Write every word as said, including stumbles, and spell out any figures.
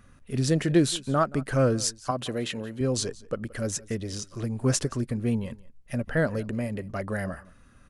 It is introduced not because observation reveals it, but because it is linguistically convenient and apparently demanded by grammar.